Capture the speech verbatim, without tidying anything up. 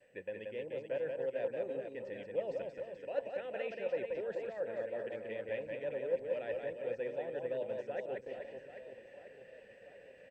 Then the game was better for that move, continued Wilson. But the combination of a poor start in our marketing campaign, together with what I think was a longer development cycle,